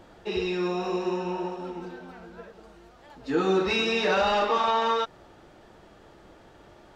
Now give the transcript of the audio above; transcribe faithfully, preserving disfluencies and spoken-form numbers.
যদি আমার